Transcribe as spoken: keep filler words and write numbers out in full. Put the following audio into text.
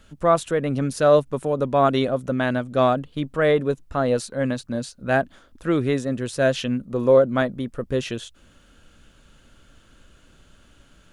Prostrating himself before the body of the man of God, he prayed with pious earnestness that, through his intercession, the Lord might be propitious.